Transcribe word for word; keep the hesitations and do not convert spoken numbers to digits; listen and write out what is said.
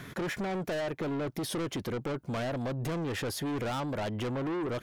कृष्णान तयार केल्लो तिसरो चित्रपट म्हळ्यार मध्यम यशस्वी राम राज्यमलू